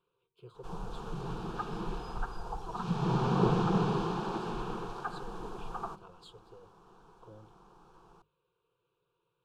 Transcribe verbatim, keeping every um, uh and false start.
که خب توسط کن